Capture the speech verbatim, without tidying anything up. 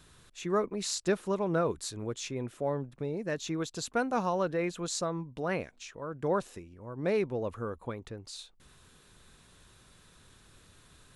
She wrote me stiff little notes in which she informed me that she was to spend the holidays with some Blanche or Dorothy or Mabel of her acquaintance.